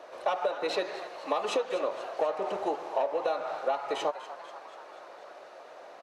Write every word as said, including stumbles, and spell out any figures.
আপনার দেশের মানুষের জন্য কতটুকু অবদান রাখতে সক্ষম।